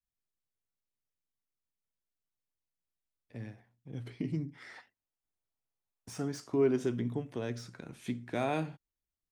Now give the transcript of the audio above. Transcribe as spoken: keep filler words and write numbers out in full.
É, é bem. São escolhas, é bem complexo, cara. Ficar.